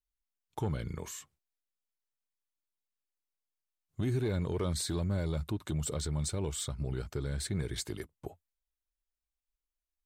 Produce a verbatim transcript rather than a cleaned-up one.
Komennus. Vihreän oranssilla mäellä tutkimusaseman Salossa muljahtelee sineristilippu.